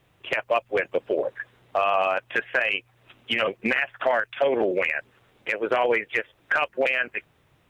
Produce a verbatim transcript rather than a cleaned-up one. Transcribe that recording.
kept up with before. Uh, to say, you know, NASCAR total win. It was always just Cup wins,